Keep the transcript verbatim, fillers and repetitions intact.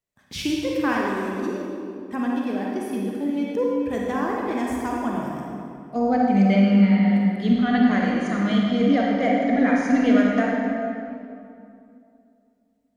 ශීත කාලයේදී තමන්ගේ ගෙවල්ට සිදු කළ යුතු ප්‍රධාන වෙනස්කම් මොනවාද? ඔව් අත්තිනේ දැන් ගිම්හාන කාලේ සමයකදී අපිට ඇත්තටම ලස්සන ගෙවත්තක්